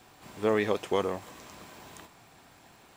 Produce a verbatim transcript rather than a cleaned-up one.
very hot water.